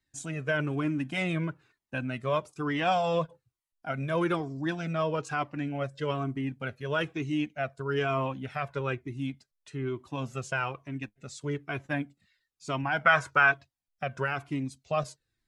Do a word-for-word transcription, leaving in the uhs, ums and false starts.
then win the game. Then they go up three oh. I know we don't really know what's happening with Joel Embiid, but if you like the Heat at three oh, you have to like the Heat to close this out and get the sweep, I think. So my best bet at DraftKings plus